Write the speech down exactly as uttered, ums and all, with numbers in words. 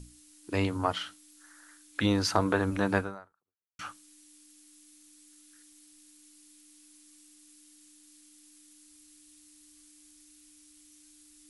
Neyim var? Bir insan benimle neden...